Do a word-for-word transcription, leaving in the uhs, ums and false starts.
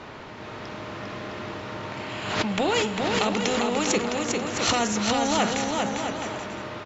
бой Абдурозик Хасбулат.